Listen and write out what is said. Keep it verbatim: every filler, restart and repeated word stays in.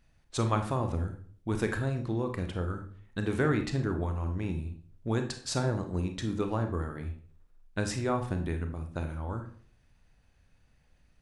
So my father, with a kind look at her and a very tender one on me, went silently to the library, as he often did about that hour.